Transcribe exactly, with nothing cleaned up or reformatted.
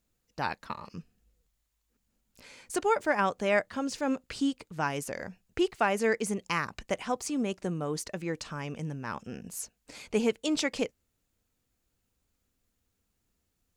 dot com. Support for Out There comes from Peak Visor. Peak Visor is an app that helps you make the most of your time in the mountains. They have intricate